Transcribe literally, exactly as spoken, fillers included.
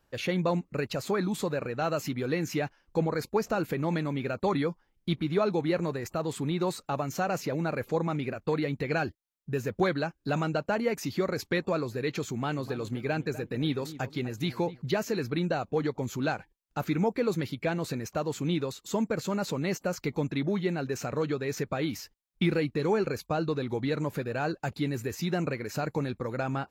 Sheinbaum rechazó el uso de redadas y violencia como respuesta al fenómeno migratorio y pidió al gobierno de Estados Unidos avanzar hacia una reforma migratoria integral. Desde Puebla, la mandataria exigió respeto a los derechos humanos de los migrantes detenidos, a quienes dijo ya se les brinda apoyo consular. Afirmó que los mexicanos en Estados Unidos son personas honestas que contribuyen al desarrollo de ese país, y reiteró el respaldo del gobierno federal a quienes decidan regresar con el programa